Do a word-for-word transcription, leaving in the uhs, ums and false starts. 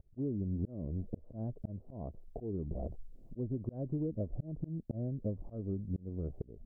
William Jones, a Sac and Hawk quarterback, was a graduate of Hampton and of Harvard University.